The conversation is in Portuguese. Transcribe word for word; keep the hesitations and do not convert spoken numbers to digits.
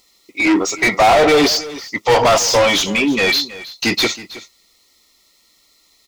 E você tem várias informações minhas que te